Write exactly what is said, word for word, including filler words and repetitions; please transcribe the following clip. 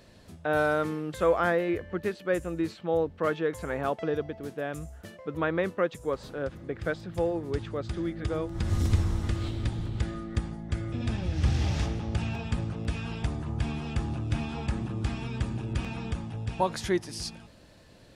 Um, so I participate on these small projects and I help a little bit with them. But my main project was a big festival, which was two weeks ago. Bug Street is